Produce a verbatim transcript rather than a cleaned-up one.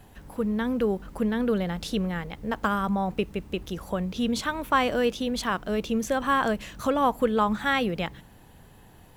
คุณนั่งดูคุณนั่งดูเลยนะทีมงานเนี่ยตามองปิบปิบปิบกี่คนทีมช่างไฟเอ่ยทีมฉากเอ่ยทีมเสื้อผ้าเอ่ยเขารอคุณร้องไห้อยู่เนี่ย